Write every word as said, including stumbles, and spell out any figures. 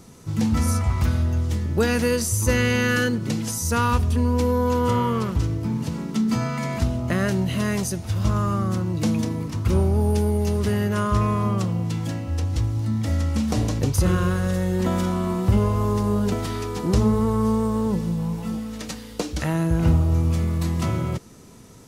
Weather's sandy, soft and warm, and hangs upon your golden arm. And time won't move at all.